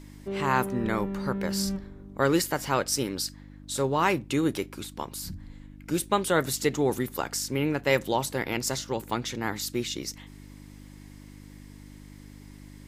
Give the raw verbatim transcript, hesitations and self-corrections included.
have no purpose. Or at least that's how it seems. So why do we get goosebumps? Goosebumps are a vestigial reflex, meaning that they have lost their ancestral function in our species.